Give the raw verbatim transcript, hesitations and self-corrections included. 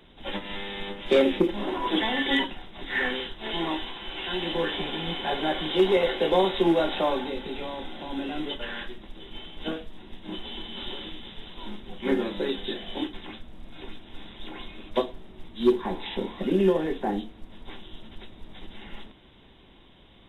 از نتیجه اقتباس او از شارژ احتجاب کاملا مدرسه است که یه حک شد این لوح سنگ